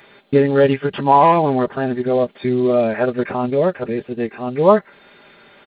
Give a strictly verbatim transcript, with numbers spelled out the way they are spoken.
getting ready for tomorrow, and we're planning to go up to uh, Head of the Condor, Cabeza de Condor.